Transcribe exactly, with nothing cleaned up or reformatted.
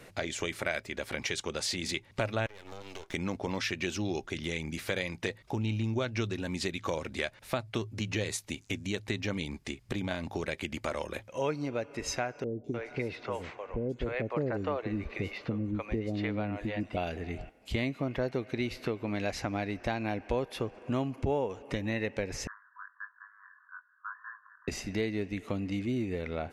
ai suoi frati da Francesco d'Assisi, parlare al mondo che non conosce Gesù o che gli è indifferente con il linguaggio della misericordia, fatto di gesti e di atteggiamenti, prima ancora che di parole. Ogni battezzato è Cristoforo, cioè portatore di Cristo, come dicevano gli antichi. Chi ha incontrato Cristo come la Samaritana al pozzo non può tenere per sé il desiderio di condividerla